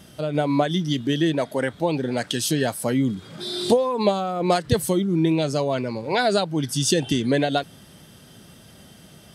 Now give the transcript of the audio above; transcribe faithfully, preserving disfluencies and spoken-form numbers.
Na Mali Belé na répondre na question ya Fayulu. Po ma Martin Fayulu ninga za wana ma. Nga za politicien te mais na la